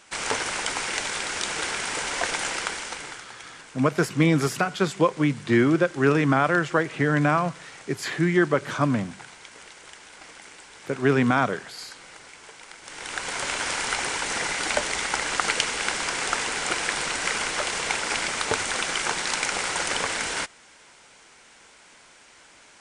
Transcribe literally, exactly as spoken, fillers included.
And what this means, it's not just what we do that really matters right here and now. It's who you're becoming that really matters.